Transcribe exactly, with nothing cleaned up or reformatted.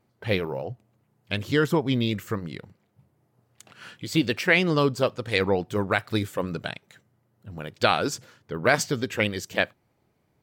payroll, and here's what we need from you. You see, the train loads up the payroll directly from the bank. And when it does, the rest of the train is kept